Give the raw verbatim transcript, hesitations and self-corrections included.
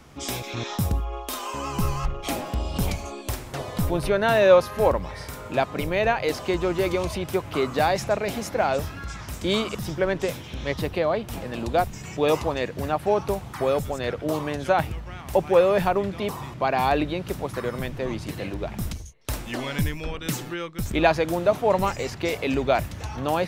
Funciona de dos formas. La primera es que yo llegue a un sitio que ya está registrado y simplemente me chequeo ahí, en el lugar. Puedo poner una foto, puedo poner un mensaje o puedo dejar un tip para alguien que posteriormente visite el lugar. Y la segunda forma es que el lugar no es